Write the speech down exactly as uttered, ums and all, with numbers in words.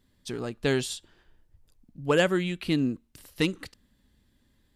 Or like there's whatever you can think